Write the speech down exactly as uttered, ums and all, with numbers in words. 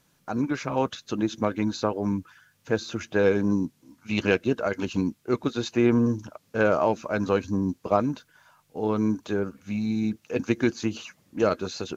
angeschaut. Zunächst mal ging es darum, festzustellen, wie reagiert eigentlich ein Ökosystem äh, auf einen solchen Brand und äh, wie entwickelt sich ja, das, das